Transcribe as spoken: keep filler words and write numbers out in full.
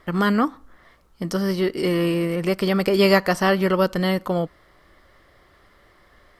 hermano. Entonces yo, eh, el día que yo me llegue a casar, yo lo voy a tener como